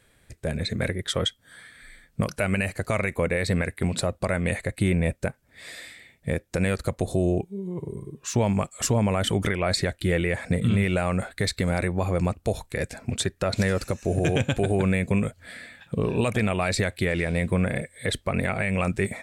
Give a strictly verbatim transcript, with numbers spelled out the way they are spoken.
Sitten esimerkiksi olisi, no tämä menee ehkä karrikoiden esimerkki, mutta saat paremmin ehkä kiinni, että, että ne, jotka puhuu suoma, suomalais-ugrilaisia kieliä, niin mm. niillä on keskimäärin vahvemmat pohkeet, mutta sitten taas ne, jotka puhuu, puhuu niin kuin latinalaisia kieliä, niin kuin espanja, englanti,